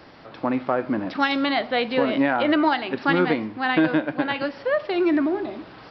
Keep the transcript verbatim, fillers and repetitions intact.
twenty-five minutes. twenty minutes I do twenty, it yeah. in the morning. It's twenty moving. minutes when I go when I go surfing in the morning.